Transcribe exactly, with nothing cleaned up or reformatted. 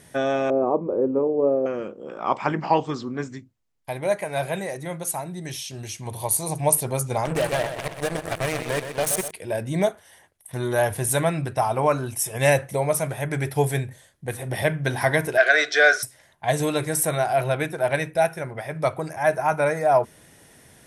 آه عم اللي هو عبد الحليم حافظ والناس دي. خلي بالك انا الاغاني القديمه بس عندي مش مش متخصصه في مصر بس، ده انا عندي اغاني بحب دايما الاغاني اللي هي الكلاسيك القديمه في ال- في الزمن بتاع اللي هو التسعينات، اللي هو مثلا بحب بيتهوفن، بتح- بحب الحاجات الاغاني الجاز. عايز اقول لك لسه انا اغلبيه الاغاني بتاعتي لما بحب اكون قاعد قاعده رايقه